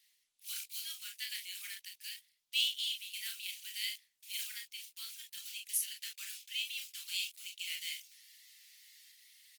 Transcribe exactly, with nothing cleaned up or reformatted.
ஒரு புது வர்த்தக நிறுவனத்துக்கு பிஇ விகிதம் என்பது நிறுவனத்தின் பங்கு தொகுதிக்கு செலுத்தப்படும் பிரீமியம் தொகையை குறிக்கிறது.